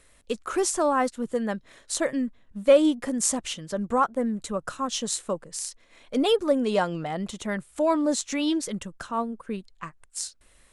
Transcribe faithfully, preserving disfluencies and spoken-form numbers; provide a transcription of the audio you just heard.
It crystallized within them certain vague conceptions and brought them to a cautious focus, enabling the young men to turn formless dreams into concrete acts.